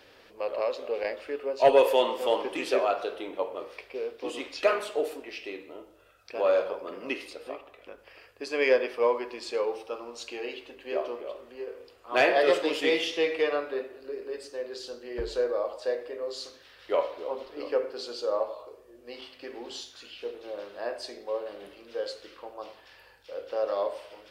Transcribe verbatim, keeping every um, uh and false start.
Mauthausen da reingeführt worden sind. Aber von, von dieser diese, Art der Ding hat man, muss ich ganz offen gestehen, ne? Vorher hat man nichts erfahren. Das ist nämlich eine Frage, die sehr oft an uns gerichtet wird, ja, und ja. wir haben Nein, eigentlich feststellen können, denn letzten Endes sind wir ja selber auch Zeitgenossen. Ja, ja, und ich ja. habe das also auch nicht gewusst. Ich habe nur ein einziges Mal einen Hinweis bekommen äh, darauf, und